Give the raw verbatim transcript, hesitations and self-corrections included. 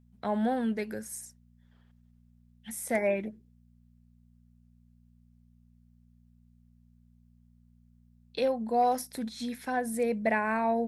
Almôndegas? Sério. Eu gosto de fazer brownie.